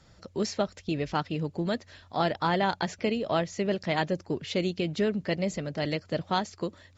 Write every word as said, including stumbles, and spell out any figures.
उस वक्त की वफाकी हुकूमत और आला अस्करी और सिविल क़यादत को शरीक जुर्म करने से मुतल्लिक दरख्वास्त को